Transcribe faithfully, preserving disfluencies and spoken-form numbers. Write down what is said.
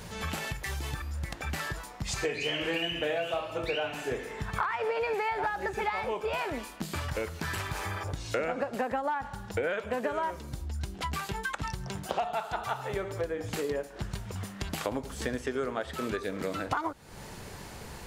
İşte Cemre'nin beyaz atlı prensi. Ay benim beyaz atlı prensim. Öp. Öp. Gagalar. Öp. Gagalar. Yok böyle bir şey ya. Pamuk seni seviyorum aşkım de Cemre ona. Pamuk.